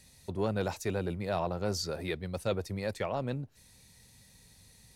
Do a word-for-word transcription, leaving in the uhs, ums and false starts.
عدوان الاحتلال المئة على غزة هي بمثابة مئة عام